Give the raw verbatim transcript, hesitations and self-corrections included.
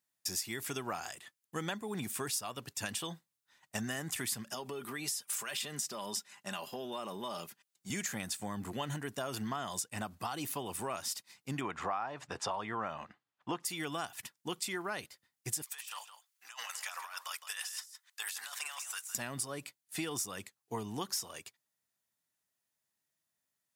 is here for the ride. Remember when you first saw the potential? And then through some elbow grease, fresh installs, and a whole lot of love, you transformed one hundred thousand miles and a body full of rust into a drive that's all your own. Look to your left. Look to your right. It's official. No one's got a ride like this. There's nothing else that sounds like, feels like, or looks like